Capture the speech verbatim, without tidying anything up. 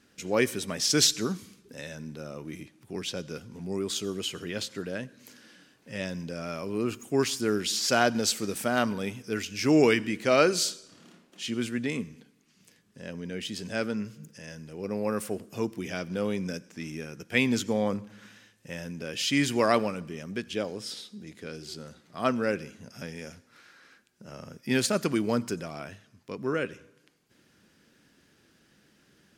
His wife is my sister, and uh, we, of course, had the memorial service for her yesterday. And, uh, of course, there's sadness for the family. There's joy because she was redeemed. And we know she's in heaven, and what a wonderful hope we have knowing that the uh, the pain is gone, and uh, she's where I want to be. I'm a bit jealous because uh, I'm ready. I, uh, uh, you know, it's not that we want to die, but we're ready.